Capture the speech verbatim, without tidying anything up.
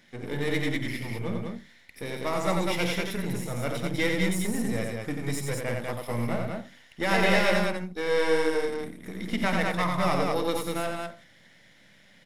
öneri gibi düşün bunu. Ee, bazen bu şaşırtır insanlar. Şimdi gerginsiniz ya, nispeten patronla. Yani yarın e, iki tane kahve alıp odasına